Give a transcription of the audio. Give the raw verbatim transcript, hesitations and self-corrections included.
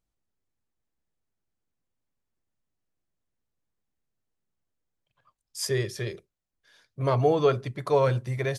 Sí, sí. Mamudo, el típico, el tigre